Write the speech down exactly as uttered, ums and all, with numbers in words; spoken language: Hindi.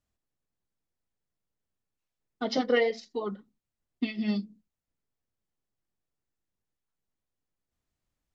अच्छा, ड्रेस कोड। हम्म हम्म।